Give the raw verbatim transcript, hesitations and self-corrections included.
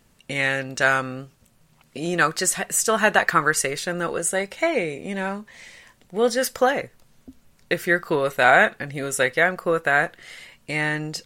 And, um, you know, just ha- still had that conversation that was like, hey, you know, we'll just play if you're cool with that. And he was like, yeah, I'm cool with that. And